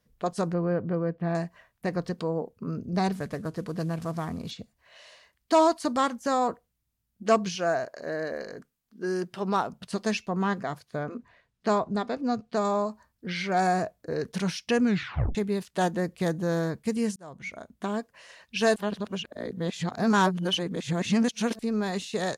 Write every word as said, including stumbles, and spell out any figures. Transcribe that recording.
po co były, były te, tego typu nerwy, tego typu denerwowanie się. To, co bardzo dobrze, co też pomaga w tym, to na pewno to, że troszczymy siebie wtedy, kiedy, kiedy jest dobrze, tak? Że się, że się oświadczymy się,